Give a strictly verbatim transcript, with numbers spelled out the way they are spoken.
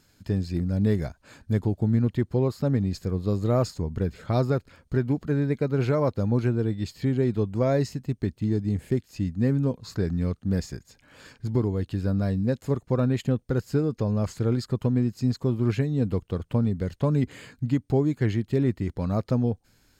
Интензивна нега. Неколку минути подоцна министерот за здравство Брет Хазард предупреди дека државата може да регистрира и до дваесет и пет илјади инфекции дневно следниот месец. Зборувајќи за Nine Network, поранешниот претседател на Австралиското медицинско здружение доктор Тони Бертони ги повика жителите и понатаму